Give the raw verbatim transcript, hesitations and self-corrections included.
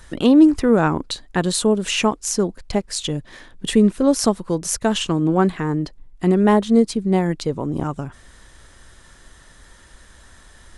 I'm aiming throughout at a sort of shot silk texture between philosophical discussion on the one hand and imaginative narrative on the other.